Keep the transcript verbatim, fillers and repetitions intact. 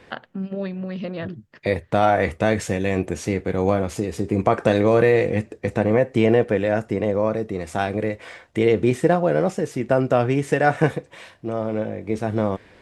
Ah, muy, muy genial. Está, está excelente, sí, pero bueno, sí, si te impacta el gore, este, este anime tiene peleas, tiene gore, tiene sangre, tiene vísceras, bueno, no sé si tantas vísceras, no, no, quizás no.